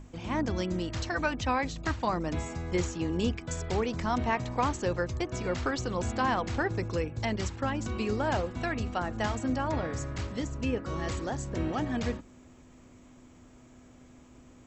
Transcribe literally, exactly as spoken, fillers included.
Handling meet turbocharged performance. This unique, sporty compact crossover fits your personal style perfectly and is priced below thirty-five thousand dollars. This vehicle has less than one hundred